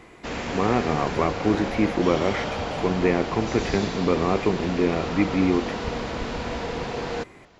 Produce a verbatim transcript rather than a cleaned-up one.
Mara war positiv überrascht von der kompetenten Beratung in der Bibliothek.